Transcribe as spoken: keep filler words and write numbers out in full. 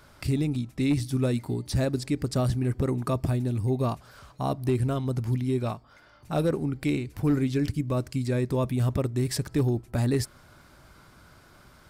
खेलेंगी। तेईस जुलाई को छः बज के पचास मिनट पर उनका फाइनल होगा, आप देखना मत भूलिएगा। अगर उनके फुल रिजल्ट की बात की जाए तो आप यहाँ पर देख सकते हो, पहले